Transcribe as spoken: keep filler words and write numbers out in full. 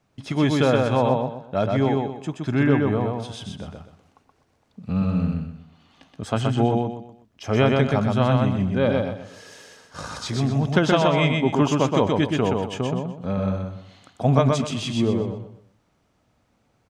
익히고 있어야 해서 라디오 쭉 들으려고요 썼습니다. 음, 사실 뭐 저희한테 감사한 얘기인데 하, 지금 호텔 상황이 뭐 그럴 수밖에 없겠죠. 그렇죠? 네. 건강 지키시고요.